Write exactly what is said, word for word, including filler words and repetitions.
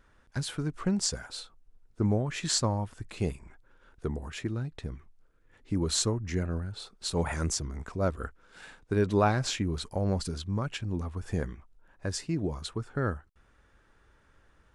As for the princess, the more she saw of the king, the more she liked him. He was so generous, so handsome and clever, that at last she was almost as much in love with him as he was with her.